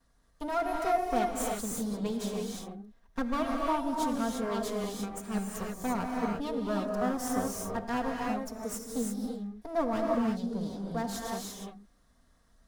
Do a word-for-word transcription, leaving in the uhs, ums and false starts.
In order to effect such an innovation, avoid far-reaching alteration of next habits of thought would be involved also at other points of the scheme than the one immediately in question.